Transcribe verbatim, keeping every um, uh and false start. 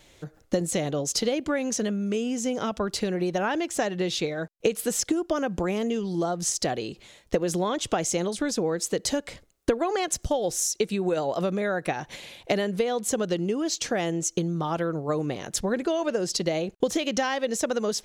than sandals, today brings an amazing opportunity that I'm excited to share. It's the scoop on a brand new love study that was launched by Sandals Resorts that took the romance pulse, if you will, of America and unveiled some of the newest trends in modern romance. We're going to go over those today. We'll take a dive into some of the most